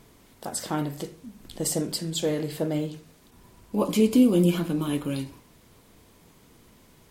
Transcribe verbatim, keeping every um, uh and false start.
That's kind of the, the symptoms really for me. What do you do when you have a migraine?